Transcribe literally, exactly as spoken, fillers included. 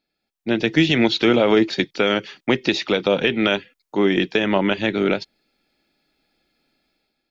Nende küsimuste üle võiksite mõtiskleda enne, kui teema mehega üles.